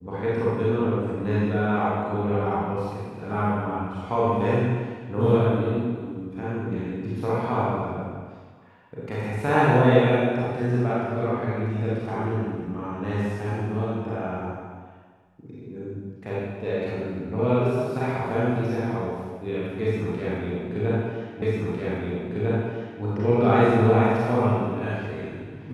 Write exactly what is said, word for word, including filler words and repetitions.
وحياة ربنا لو في النادي بقى ألعب كورة، ألعب باسكت، ألعب مع صحابي، فاهم؟ اللي هو اليوم، فاهم يعني؟ دي بصراحة كانت تحسها هواية كده، اللي انت بتنزل بقى تجرب حاجات جديدة، بتتعامل مع ناس، فاهم؟ اللي هو انت كانت كان اللي هو لسه في صحة، فاهم؟ في صحة في في جسمك يعني وكده، جسمك يعني وكده. وانت برضو عايز اللي هو عايز تفرهد من الآخر يعني.